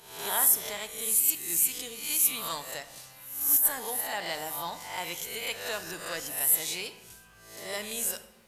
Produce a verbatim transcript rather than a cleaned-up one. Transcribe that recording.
grâce aux caractéristiques de sécurité suivantes. Coussin gonflable à l'avant avec détecteur de poids du passager, la mise